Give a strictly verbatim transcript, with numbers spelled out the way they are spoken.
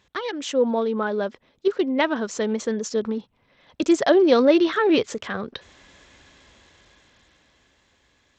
I am sure, Molly, my love, you could never have so misunderstood me. It is only on Lady Harriet's account.